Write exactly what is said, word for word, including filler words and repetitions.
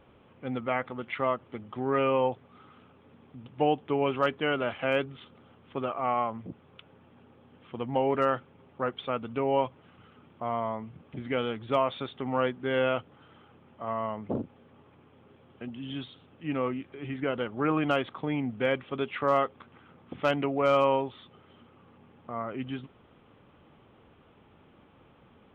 in the back of the truck, the grill, both doors right there, the heads for the um, for the motor right beside the door. Um, he's got an exhaust system right there, um, and you just you know he's got a really nice clean bed for the truck, fender wells. Uh, he just